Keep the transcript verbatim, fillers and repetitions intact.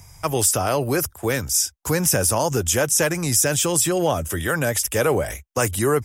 Travel style with Quince. Quince has all the jet-setting essentials you'll want for your next getaway, like Europe.